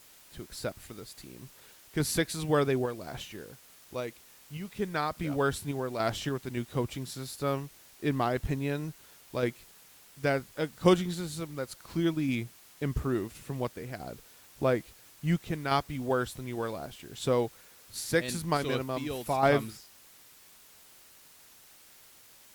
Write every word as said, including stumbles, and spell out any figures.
to accept for this team. Because six is where they were last year. Like, you cannot be yeah. worse than you were last year with the new coaching system, in my opinion. Like, that a coaching system that's clearly improved from what they had. Like, you cannot be worse than you were last year. So, six and is my so minimum. Five. Comes